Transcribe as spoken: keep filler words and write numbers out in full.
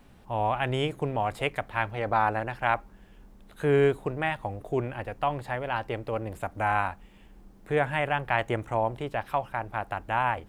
อ๋ออันนี้คุณหมอเช็คกับทางพยาบาลแล้วนะครับคือคุณแม่ของคุณอาจจะต้องใช้เวลาเตรียมตัวหนึ่งสัปดาห์เพื่อให้ร่างกายเตรียมพร้อมที่จะเข้าการผ่าตัดได้